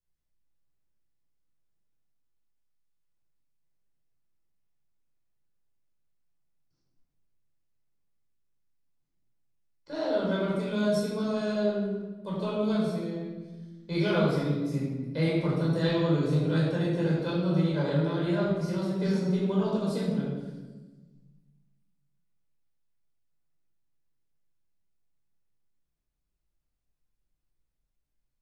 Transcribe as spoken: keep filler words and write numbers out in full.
Claro, repartirlo encima de, por todo el lugar, sí. Y claro, si, si es importante algo con lo que siempre vas a estar interactuando, tiene que haber una variedad, porque si no se empieza a sentir monótono siempre.